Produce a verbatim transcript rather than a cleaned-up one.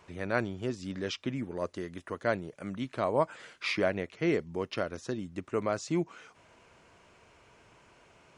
هێنانی هێزی لەشکری وڵاتە یەکگرتووەکانی ئەمریکاوە شیانێک هەیە بۆ چارەسەری دیپلۆماسی و